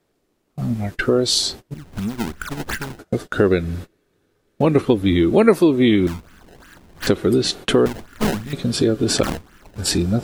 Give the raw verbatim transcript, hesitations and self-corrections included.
Arcturus of Kerbin. Wonderful view, wonderful view. Except for this turret, you can see out this side. You can see nothing.